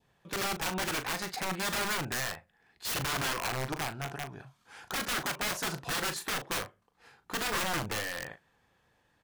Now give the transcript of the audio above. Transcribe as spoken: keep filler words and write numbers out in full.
들어간 단무지를 다시 챙겨봤는데 집어넣을 엄두가 안 나더라고요. 그렇다고 버스에서 버릴 수도 없고요. 그냥 왔는데